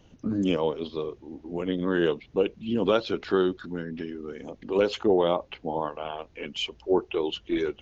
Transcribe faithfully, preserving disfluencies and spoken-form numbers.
you know, as the winning ribs. But, you know, that's a true community event. Let's go out tomorrow night and support those kids.